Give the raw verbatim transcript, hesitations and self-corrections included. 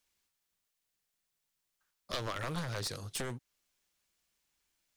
呃，晚上看还行，就是